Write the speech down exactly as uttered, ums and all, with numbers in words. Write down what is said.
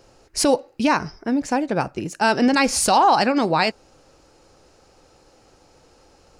So yeah, I'm excited about these. Um, and then I saw, I don't know why,